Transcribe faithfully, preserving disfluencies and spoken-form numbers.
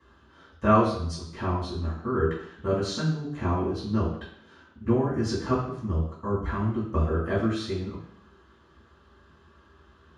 Thousands of cows in a herd, not a single cow is milked, nor is a cup of milk or a pound of butter ever seen.